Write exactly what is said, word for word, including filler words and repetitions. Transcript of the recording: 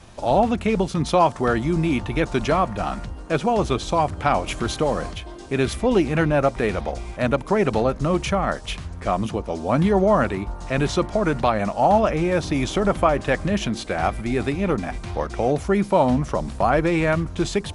All the cables and software you need to get the job done, as well as a soft pouch for storage. It is fully internet updatable and upgradable at no charge, comes with a one-year warranty, and is supported by an all A S E certified technician staff via the internet or toll-free phone from five A M to six